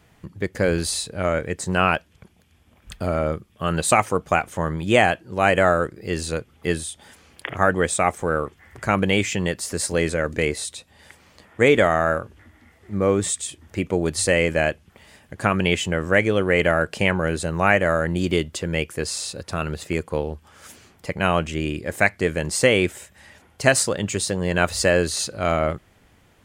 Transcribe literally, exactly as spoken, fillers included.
because uh, it's not uh, on the software platform yet. LiDAR is a, is a hardware-software combination. It's this laser-based radar. Most people would say that a combination of regular radar, cameras, and LiDAR are needed to make this autonomous vehicle technology effective and safe. Tesla, interestingly enough, says uh,